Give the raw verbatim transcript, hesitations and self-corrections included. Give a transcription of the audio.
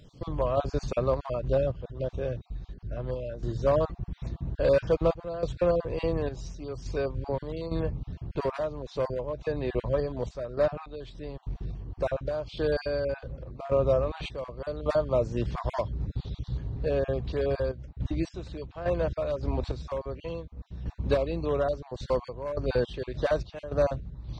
من با عرض سلام و ادب خدمت همه عزیزان خدمتتون عرض کنم این سی و سومین دوره از مسابقات نیروهای مسلح رو داشتیم در بخش برادران شاغل و وظیفه ها که دویست و سی و پنج نفر از متسابقین در این دوره از مسابقات شرکت کردن